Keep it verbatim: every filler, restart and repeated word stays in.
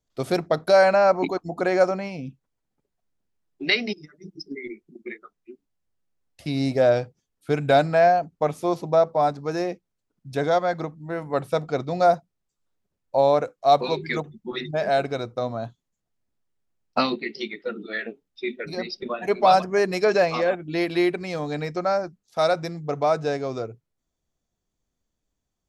तो फिर पक्का है ना, अब कोई मुकरेगा तो नहीं? नहीं नहीं, अभी कुछ नहीं मुकरेगा। ठीक है, फिर डन है। परसों सुबह पांच बजे, जगह मैं ग्रुप में व्हाट्सएप कर दूंगा, और आपको भी ओके ग्रुप ओके, कोई में दिक्कत ऐड कर देता हूँ मैं। नहीं। ओके ठीक है, कर दो ऐड, फिर ठीक करते है, हैं इसके बारे पूरे में पांच बात। बजे निकल जाएंगे हाँ यार, ले, लेट नहीं होंगे, नहीं तो ना सारा दिन बर्बाद जाएगा उधर।